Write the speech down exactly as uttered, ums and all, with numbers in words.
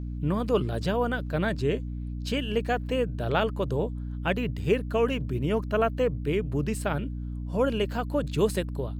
ᱱᱚᱶᱟ ᱫᱚ ᱞᱟᱡᱟᱣ ᱟᱱᱟᱜ ᱠᱟᱱᱟ ᱡᱮ ᱪᱮᱫ ᱞᱮᱠᱟᱛᱮ ᱫᱟᱞᱟᱞ ᱠᱚᱫᱚ ᱟᱹᱰᱤ ᱰᱷᱮᱨ ᱠᱟᱹᱣᱰᱤ ᱵᱤᱱᱤᱭᱳᱜ ᱛᱟᱞᱟᱛᱮ ᱵᱮᱼᱵᱩᱫᱤᱥᱟᱱ ᱦᱚᱲ ᱞᱮᱠᱷᱟ ᱠᱚ ᱡᱚᱥ ᱮᱫ ᱠᱚᱣᱟ ᱾